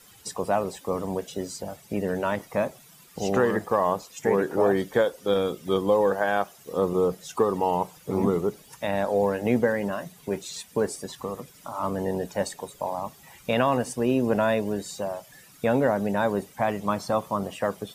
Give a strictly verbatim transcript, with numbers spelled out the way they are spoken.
This goes out of the scrotum, which is uh, either a knife cut. Straight across, straight where, across. Where you cut the, the lower half of the scrotum off and mm-hmm. remove it. Uh, or a Newberry knife, which splits the scrotum, um, and then the testicles fall out. And honestly, when I was uh, younger, I mean, I was prided myself on the sharpest